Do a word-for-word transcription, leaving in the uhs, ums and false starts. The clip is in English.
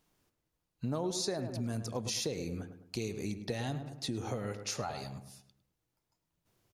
No sentiment of shame gave a damp to her triumph.